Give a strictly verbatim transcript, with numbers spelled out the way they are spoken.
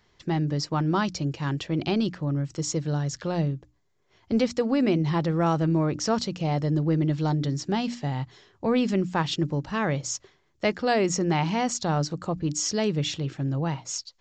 members one might encounter in any corner of the civilized globe. And if the women had a rather more exotic air than the women of London's Mayfair or even fashionable Paris, their clothes and their hairstyles were copied slavishly from the West.